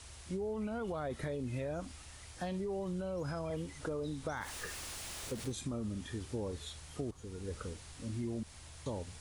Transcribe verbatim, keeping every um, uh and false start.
You all know why I came here, and you all know how I'm going back. At this moment his voice faltered a little, and he almost sobbed.